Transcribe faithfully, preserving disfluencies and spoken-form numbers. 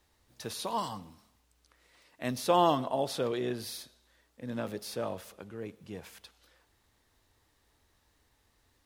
to song. And song also is, in and of itself, a great gift.